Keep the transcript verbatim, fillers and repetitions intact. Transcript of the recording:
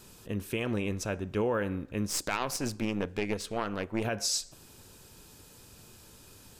and family inside the door, and, and spouses being the biggest one. Like we had